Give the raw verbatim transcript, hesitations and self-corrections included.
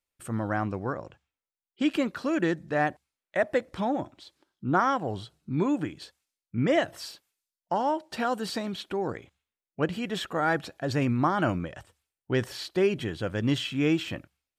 from around the world. He concluded that epic poems, novels, movies, myths, all tell the same story, what he describes as a monomyth, with stages of initiation,